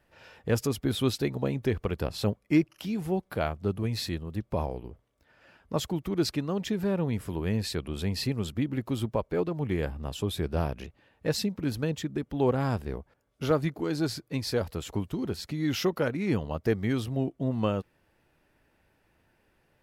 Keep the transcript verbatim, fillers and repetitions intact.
Estas pessoas têm uma interpretação equivocada do ensino de Paulo. Nas culturas que não tiveram influência dos ensinos bíblicos, o papel da mulher na sociedade é simplesmente deplorável. Já vi coisas em certas culturas que chocariam até mesmo uma